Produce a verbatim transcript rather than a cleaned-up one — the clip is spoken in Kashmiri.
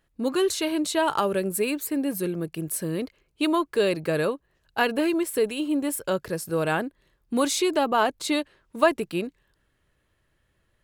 مغل شہنشاہ اورنگ زیب سٕنٛدِ ظُلمہٕ كِنۍ ژھٲنڈۍ یِمو کٲرۍگرو اردٲہِمہِ صٔدی ہٕنٛدِس ٲخرس دوران مُرشِدابادچہِ وَتہِ کِنۍ۔